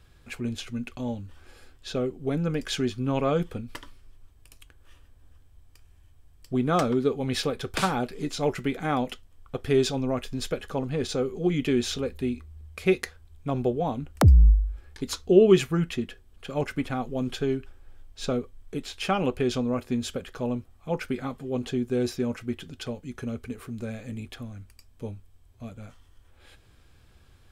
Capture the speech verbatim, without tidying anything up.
actual instrument on. So when the mixer is not open, we know that when we select a pad, its Ultra Beat Out appears on the right of the inspector column here. So all you do is select the kick number one. It's always routed to Ultra Beat Out one two, so its channel appears on the right of the inspector column. Ultra Beat Output one two, there's the Ultra Beat at the top. You can open it from there anytime. Boom, like that.